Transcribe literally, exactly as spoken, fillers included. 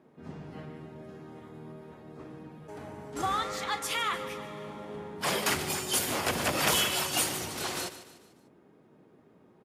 Launch attack!